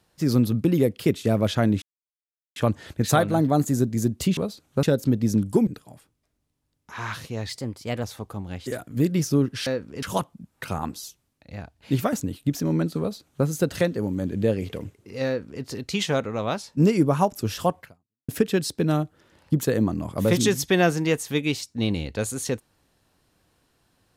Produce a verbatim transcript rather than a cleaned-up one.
so ein, so ein billiger Kitsch, ja, wahrscheinlich schon. Eine Zeit lang waren es diese, diese T-Shirts mit diesen Gummi drauf. Ach ja, stimmt. Ja, du hast vollkommen recht. Ja, wirklich so äh, Schrottkrams. Ja. Ich weiß nicht. Gibt es im Moment sowas? Was ist der Trend im Moment in der Richtung? Äh, T-Shirt oder was? Nee, überhaupt so Schrottkram. Fidget Spinner gibt es ja immer noch. Aber Fidget Spinner sind jetzt wirklich, nee, nee, das ist jetzt